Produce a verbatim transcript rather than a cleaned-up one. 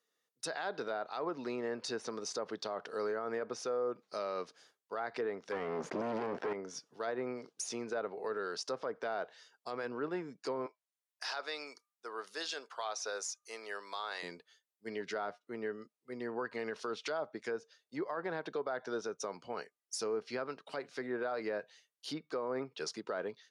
to add to that, I would lean into some of the stuff we talked earlier on the episode of bracketing things, leaving things, writing scenes out of order, stuff like that, um, and really going having the revision process in your mind when you're draft when you're when you're working on your first draft, because you are going to have to go back to this at some point. So if you haven't quite figured it out yet, keep going, just keep writing,